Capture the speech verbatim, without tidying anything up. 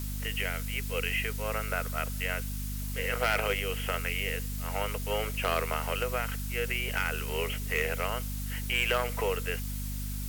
جوی بارش باران در برخی از محورهای استانهای اصفهان، قم، چهارمحال و بختیاری، البرز، تهران، ایلام، کردستان